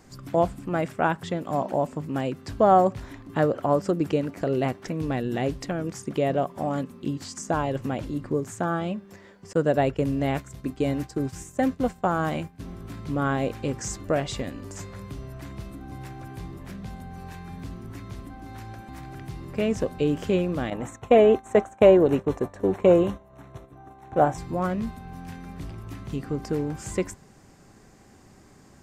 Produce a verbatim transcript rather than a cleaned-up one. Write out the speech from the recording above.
off my fraction or off of my twelve, I would also begin collecting my like terms together on each side of my equal sign so that I can next begin to simplify my expressions. Okay, so A K minus K, six K will equal to two K plus one equal to six.